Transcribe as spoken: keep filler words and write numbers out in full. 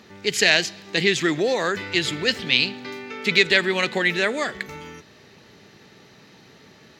It says that his reward is with me to give to everyone according to their work.